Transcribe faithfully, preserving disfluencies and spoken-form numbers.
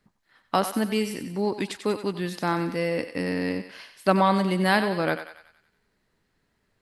Aslında biz bu üç boyutlu düzlemde e, zamanı lineer olarak